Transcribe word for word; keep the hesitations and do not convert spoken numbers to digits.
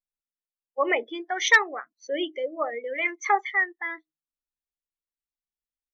我每天都上网，所以给我流量凑餐吧。